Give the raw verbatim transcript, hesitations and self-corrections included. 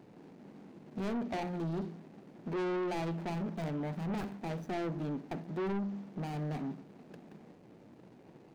Những em lý Bulaikhan ở Muhammad Faisal bin Abdul Manan